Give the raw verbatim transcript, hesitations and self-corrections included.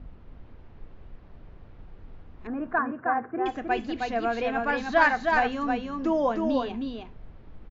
Американская актриса, погибшая во время пожара в своем доме.